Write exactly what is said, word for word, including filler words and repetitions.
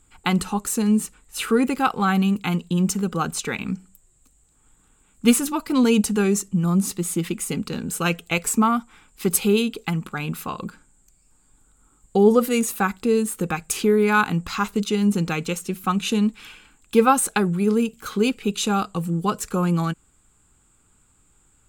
and toxins through the gut lining and into the bloodstream. This is what can lead to those non-specific symptoms like eczema, fatigue, and brain fog. All of these factors, the bacteria and pathogens and digestive function, give us a really clear picture of what's going on.